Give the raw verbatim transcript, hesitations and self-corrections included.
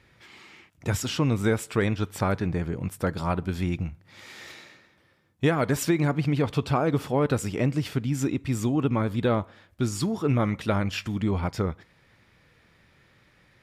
Das ist schon eine sehr strange Zeit, in der wir uns da gerade bewegen. Ja, deswegen habe ich mich auch total gefreut, dass ich endlich für diese Episode mal wieder Besuch in meinem kleinen Studio hatte.